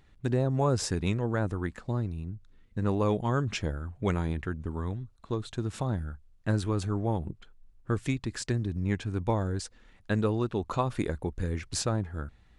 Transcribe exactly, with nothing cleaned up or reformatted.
Madame was sitting, or rather reclining, in a low armchair when I entered the room, close to the fire, as was her wont, her feet extended near to the bars, and a little coffee equipage beside her.